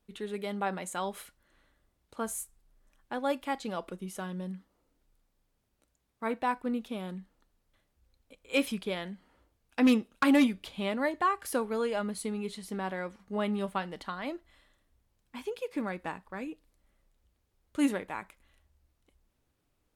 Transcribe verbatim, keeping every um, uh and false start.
pictures again by myself. Plus, I like catching up with you, Simon. Write back when you can. If you can. I mean, I know you can write back, so really I'm assuming it's just a matter of when you'll find the time. I think you can write back, right? Please write back.